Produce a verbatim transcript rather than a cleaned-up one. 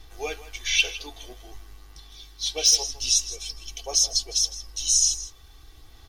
Voie du Château Grosbeau, soixante-dix-neuf mille trois cent soixante-dix